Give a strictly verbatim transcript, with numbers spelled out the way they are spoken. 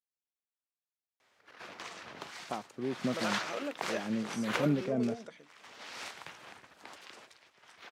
ادفع فلوس ما انا مثلا هقول لك يعني من كام هقول لك لكام هو مثلا؟ مليون ده حلو.